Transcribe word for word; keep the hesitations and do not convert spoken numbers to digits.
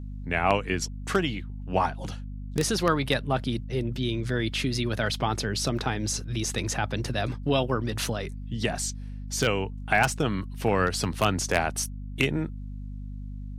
now is pretty wild. This is where we get lucky in being very choosy with our sponsors. Sometimes these things happen to them while we're mid-flight. Yes. So I asked them for some fun stats. In